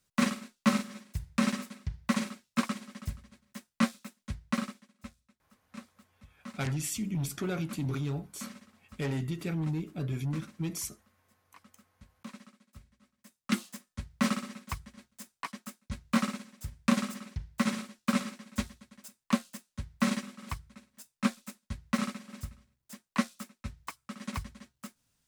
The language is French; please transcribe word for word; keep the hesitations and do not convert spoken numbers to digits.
À l'issue d'une scolarité brillante, elle est déterminée à devenir médecin.